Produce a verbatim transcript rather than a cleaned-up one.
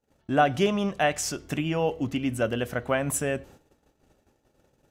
La Gaming X Trio utilizza delle frequenze